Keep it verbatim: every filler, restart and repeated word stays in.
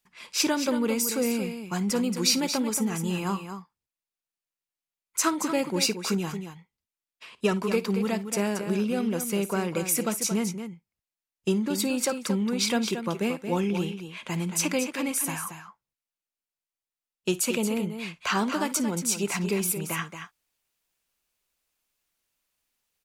실험동물의 수에 완전히 무심했던 것은 아니에요. 천구백오십구 년, 영국의 동물학자 윌리엄 러셀과 렉스 버치는 인도주의적 동물 실험 기법의 원리라는 책을 펴냈어요. 이 책에는 다음과 같은 원칙이 담겨 있습니다.